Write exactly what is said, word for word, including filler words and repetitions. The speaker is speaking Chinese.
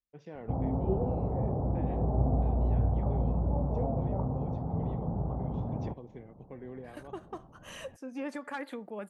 厄齐尔的背包，在呃，你想你会往脚本里面包巧克力吗？你会往脚里面包榴莲吗？直接就开除国籍。